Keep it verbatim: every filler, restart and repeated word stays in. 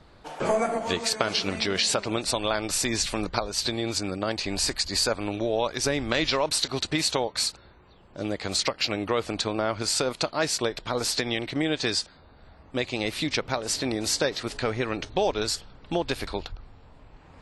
The expansion of Jewish settlements on land seized from the Palestinians in the nineteen sixty-seven war is a major obstacle to peace talks, and their construction and growth until now has served to isolate Palestinian communities, making a future Palestinian state with coherent borders more difficult.